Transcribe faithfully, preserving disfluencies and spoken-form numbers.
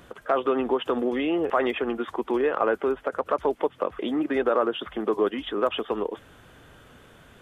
Każdy o nim głośno mówi, fajnie się o nim dyskutuje, ale to jest taka praca u podstaw i nigdy nie da rady wszystkim dogodzić. Zawsze są